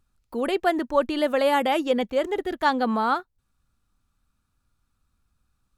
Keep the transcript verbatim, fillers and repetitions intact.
கூடைப்பந்து போட்டில விளையாட என்ன தேர்ந்தெடுத்திருக்காங்கம்மா.